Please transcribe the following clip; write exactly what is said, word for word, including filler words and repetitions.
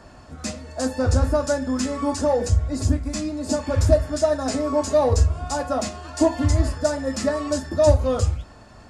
Es wird besser, wenn du Lego kaufst. Ich picke ihn, ich hab halt Sex mit einer Hero-Braut. Alter, guck wie ich deine Gang missbrauche.